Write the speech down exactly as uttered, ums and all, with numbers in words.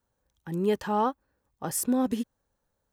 अन्यथा अस्माभिः